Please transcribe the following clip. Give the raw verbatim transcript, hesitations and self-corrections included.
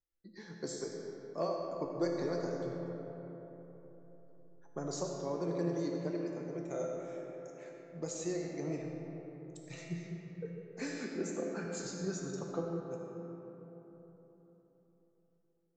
بس اه خد بالك كلماتها انت. ما بالظبط هو ده اللي بتكلم فيه، بتكلم ان ترجمتها. بس هي جميله. يا اسطى، يا اسطى بتفكرني.